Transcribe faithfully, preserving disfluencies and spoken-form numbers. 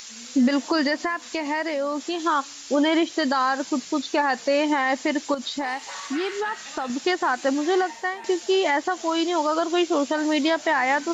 बिल्कुल, जैसे आप कह रहे हो कि हाँ, उन्हें रिश्तेदार कुछ-कुछ कहते हैं, फिर कुछ है। ये बात सबके साथ है मुझे लगता है, क्योंकि ऐसा कोई नहीं होगा, अगर कोई सोशल मीडिया पे आया तो